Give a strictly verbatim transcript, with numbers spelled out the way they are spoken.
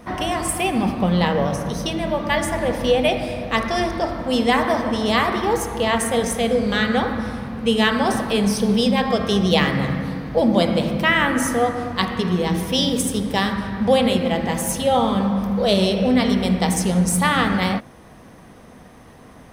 ¿Qué hacemos con la voz? Higiene vocal se refiere a todos estos cuidados diarios que hace el ser humano, digamos, en su vida cotidiana. Un buen descanso, actividad física, buena hidratación, eh, una alimentación sana.